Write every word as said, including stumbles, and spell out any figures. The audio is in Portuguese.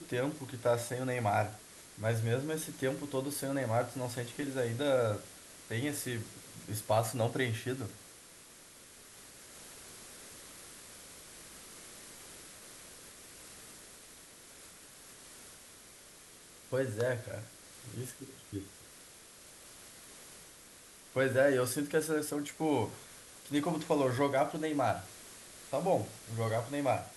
tempo que tá sem o Neymar, mas mesmo esse tempo todo sem o Neymar, tu não sente que eles ainda têm esse espaço não preenchido? Pois é, cara. Isso que é difícil. Pois é, e eu sinto que a seleção, tipo, que nem como tu falou, jogar pro Neymar. Tá bom, jogar pro Neymar.